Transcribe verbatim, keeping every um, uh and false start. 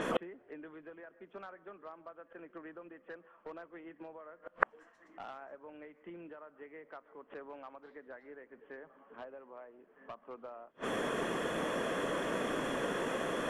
Individually. আর পিছনে আরেকজন drum বাজাচ্ছেন, একটু রিদম দিচ্ছেন, ওনাকে ঈদ মোবারক। এবং এই টিম যারা জেগে কাজ করছে এবং আমাদেরকে জাগিয়ে রেখেছে, হায়দার ভাই, পাত্রদা,